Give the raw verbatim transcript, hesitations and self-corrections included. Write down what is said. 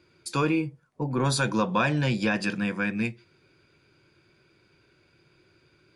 истории угроза глобальной ядерной войны